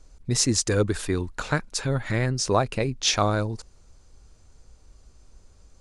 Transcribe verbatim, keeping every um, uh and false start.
Missus Durbeyfield clapped her hands like a child.